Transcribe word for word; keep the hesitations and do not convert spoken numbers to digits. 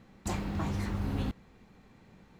จัดไปค่ะ